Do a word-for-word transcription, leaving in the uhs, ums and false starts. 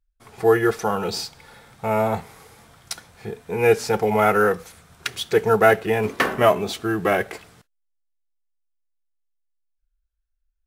for your furnace. Uh, and it's a simple matter of sticking her back in, mounting the screw back.